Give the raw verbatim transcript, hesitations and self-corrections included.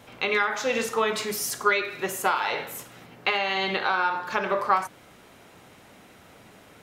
and you're actually just going to scrape the sides and um, kind of across